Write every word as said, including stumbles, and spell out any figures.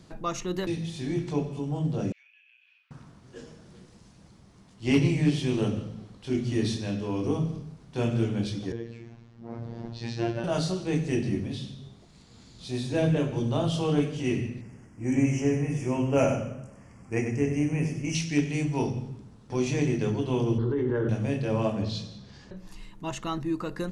başladı. Sivil toplumun da yeni yüzyılın Türkiye'sine doğru döndürmesi gerekiyor. Sizlerden asıl beklediğimiz, sizlerle bundan sonraki yürüyeceğimiz yolda beklediğimiz işbirliği bu. Kocaeli de bu doğrultuda ilerlemeye devam etsin. Başkan Büyükakın